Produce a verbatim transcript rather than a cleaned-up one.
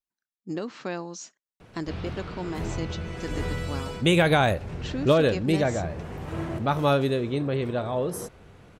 no frills, and a biblical message delivered well. Mega geil. Leute, mega geil. Wir machen mal wieder, wir gehen mal hier wieder raus.